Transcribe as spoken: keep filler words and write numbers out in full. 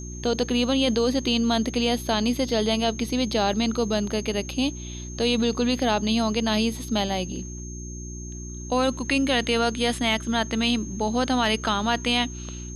तो तकरीबन ये दो से तीन मंथ के लिए आसानी से चल जाएंगे। आप किसी भी जार में इनको बंद करके रखें तो ये बिल्कुल भी ख़राब नहीं होंगे, ना ही इससे स्मेल आएगी। और कुकिंग करते वक्त या स्नैक्स बनाते में बहुत हमारे काम आते हैं।